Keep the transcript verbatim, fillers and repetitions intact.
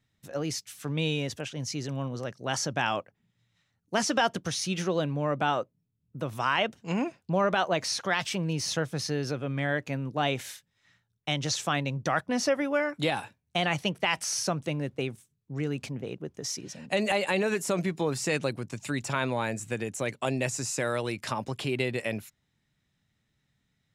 at least for me, especially in season one, was like less about less about the procedural and more about the vibe, mm-hmm. more about like scratching these surfaces of American life and just finding darkness everywhere. Yeah. And I think that's something that they've really conveyed with this season. And I, I know that some people have said, like with the three timelines, that it's like unnecessarily complicated and